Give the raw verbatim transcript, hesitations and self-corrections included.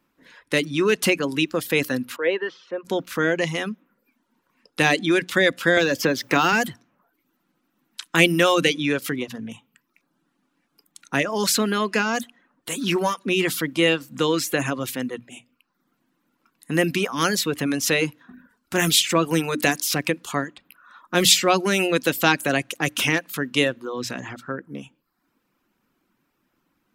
that you would take a leap of faith and pray this simple prayer to him, that you would pray a prayer that says, God, I know that you have forgiven me. I also know, God, that you want me to forgive those that have offended me. And then be honest with him and say, but I'm struggling with that second part. I'm struggling with the fact that I, I can't forgive those that have hurt me.